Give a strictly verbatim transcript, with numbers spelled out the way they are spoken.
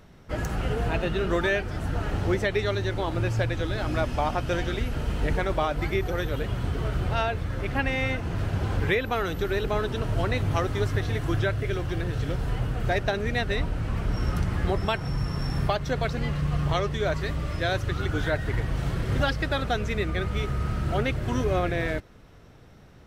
আর তার জন্য রোডের ওই সাইডেই চলে যেরকম আমাদের সাইডে চলে, আমরা বাঁ হাত ধরে চলি, এখানেও বাঁ দিকেই ধরে চলে। আর এখানে রেল বানানো হয়েছে, রেল বানানোর জন্য অনেক ভারতীয় স্পেশালি গুজরাট থেকে লোকজন এসেছিলো। তাই তানজানিয়াতে মোটমাট পাঁচ ছয় পার্সেন্ট ভারতীয় আছে যারা স্পেশালি গুজরাট থেকে, কিন্তু আজকে তারা তানজানিয়ান, কেন কি অনেক পুরো মানে